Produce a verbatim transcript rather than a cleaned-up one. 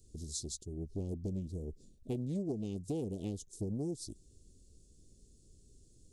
Little sister, replied Benito, and you were not there to ask for mercy.